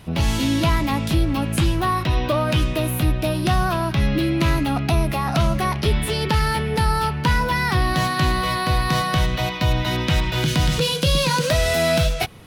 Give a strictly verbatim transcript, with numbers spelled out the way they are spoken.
嫌な気持ちは置いて捨てよう。みんなの笑顔が一番のパワー。右を向いて